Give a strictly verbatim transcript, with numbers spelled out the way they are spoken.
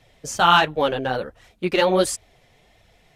beside one another. You can almost